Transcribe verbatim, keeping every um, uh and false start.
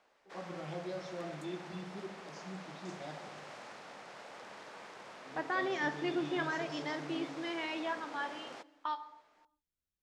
अब रह गया सवाल ये कि फिर असली खुशी है पता नहीं, असली खुशी हमारे इनर पीस में है या हमारी